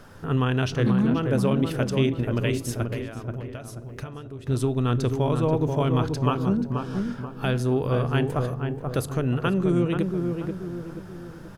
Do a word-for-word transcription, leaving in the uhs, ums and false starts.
An meiner Stelle niemand, wer soll mich vertreten im Rechtsverkehr. Und das kann man durch eine sogenannte Vorsorgevollmacht machen. Also äh, einfach, das können Angehörige